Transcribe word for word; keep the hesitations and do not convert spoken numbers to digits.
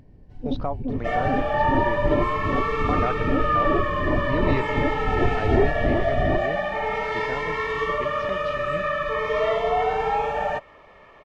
os cálculos mentais, né, que uma gata mental, eu ia assim. Aí eu entrei na academia, ficava bem certinha.